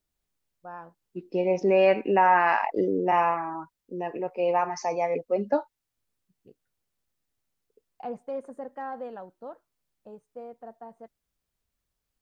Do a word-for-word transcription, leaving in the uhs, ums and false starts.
Wow. ¿Y quieres leer la, la- la- lo que va más allá del cuento? Este es acerca del autor. Este trata acerca